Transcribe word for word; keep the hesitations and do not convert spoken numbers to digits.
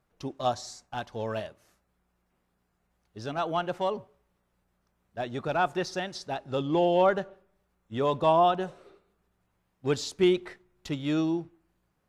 to us at Horeb. Isn't that wonderful? That you could have this sense that the Lord, your God, would speak to you